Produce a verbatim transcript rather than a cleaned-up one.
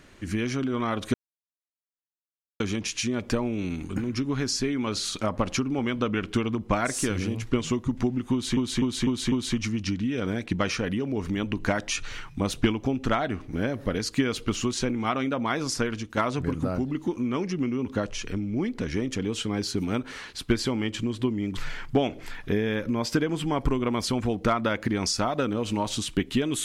E veja, Leonardo, que a gente tinha até um, não digo receio, mas a partir do momento da abertura do parque, sim, a gente pensou que o público se, se, se, se, se dividiria, né? Que baixaria o movimento do C A T, mas pelo contrário, né? Parece que as pessoas se animaram ainda mais a sair de casa, porque Verdade. O público não diminuiu no C A T. É muita gente ali aos finais de semana, especialmente nos domingos. Bom, é, nós teremos uma programação voltada à criançada, né? Os nossos pequenos